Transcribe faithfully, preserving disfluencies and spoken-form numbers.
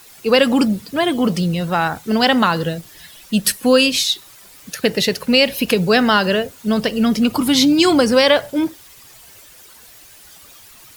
Eu era gord... não era gordinha, vá, mas não era magra. E depois, de repente deixei de comer, fiquei bué magra, não, te... não tinha curvas nenhumas, eu era um